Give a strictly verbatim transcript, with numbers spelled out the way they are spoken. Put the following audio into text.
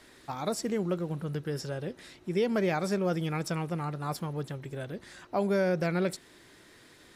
அரசியலையும் உள்ளக்க கொண்டு வந்து பேசுகிறாரு. இதே மாதிரி அரசியல்வாதிங்க நினச்சனால தான் நாடு நாசமாக போச்சு அப்படிங்கிறாரு. அவங்க தனலட்சுமி